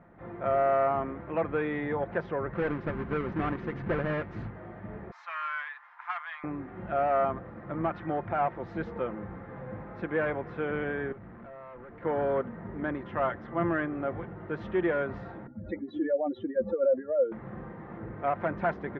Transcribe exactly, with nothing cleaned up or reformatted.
Um, a lot of the orchestral recordings that we do is ninety-six kilohertz. So having um, a much more powerful system to be able to uh, record many tracks. When we're in the, the studios, particularly Studio One, Studio Two at Abbey Road, are fantastic